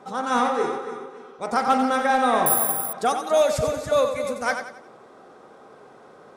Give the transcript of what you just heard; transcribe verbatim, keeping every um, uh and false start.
খানা হবে কথা কন না কেন? চন্দ্র সূর্য কিছু থাক